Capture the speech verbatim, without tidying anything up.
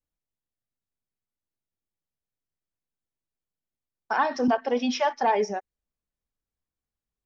Ah, então dá pra gente ir atrás, né?